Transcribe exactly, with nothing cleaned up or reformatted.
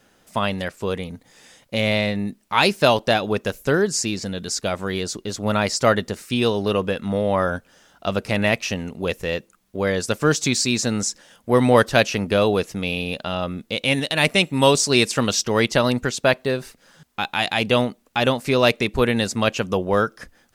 find their footing. And I felt that with the third season of Discovery is is when I started to feel a little bit more of a connection with it, whereas the first two seasons were more touch and go with me. Um, and and I think mostly it's from a storytelling perspective. I, I don't I don't feel like they put in as much of the work